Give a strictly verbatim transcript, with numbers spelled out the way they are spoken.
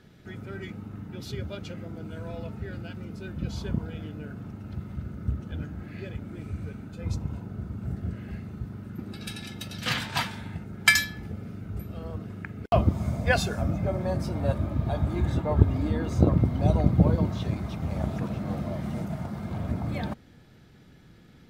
three thirty, you'll see a bunch of them, and they're all up here, and that means they're just simmering, and they're and they're getting really good and tasty. Um, oh, yes, sir. I was going to mention that I've used it over the years. A metal oil change pan for fuel. Yeah.